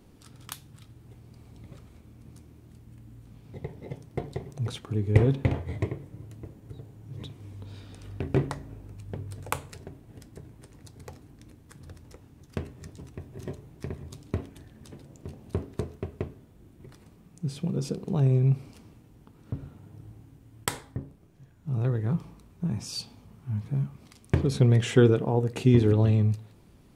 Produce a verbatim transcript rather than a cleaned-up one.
Looks pretty good. This one isn't laying. Oh, there we go. Nice. Okay. So just going to make sure that all the keys are laying